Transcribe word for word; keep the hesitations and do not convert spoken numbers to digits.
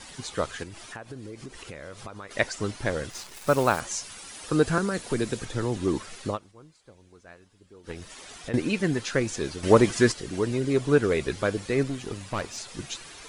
Instruction had been made with care by my excellent parents, but alas, from the time I quitted the paternal roof, not one stone was added to the building, and even the traces of what existed were nearly obliterated by the deluge of vice which